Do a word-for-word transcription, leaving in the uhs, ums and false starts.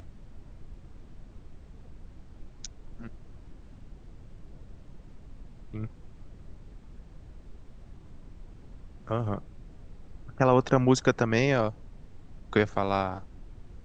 Sim. Aham. Aquela outra música também, ó, que eu ia falar.